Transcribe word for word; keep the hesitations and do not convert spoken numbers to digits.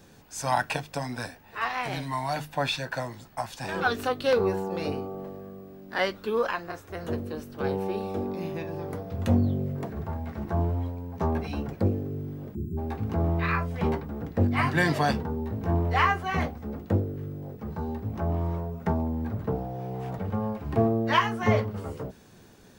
So I kept on there. Aye. And then my wife Portia comes after him. No, it's okay with me. I do understand the first wifey. That's it. That's I'm playing fine. That's it. That's it.